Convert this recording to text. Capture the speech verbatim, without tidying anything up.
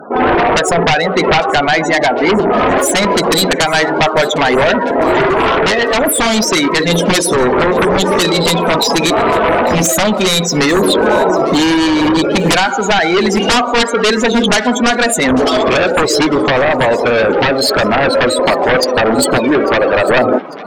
São quarenta e quatro canais em H D, cento e trinta canais de pacote maior. É, é um sonho isso aí que a gente começou. Eu estou muito feliz de a gente conseguir, que são clientes meus, e, e que graças a eles e com a força deles a gente vai continuar crescendo. É possível falar, Walter, quais os canais, quais os pacotes que estão disponíveis para gravar?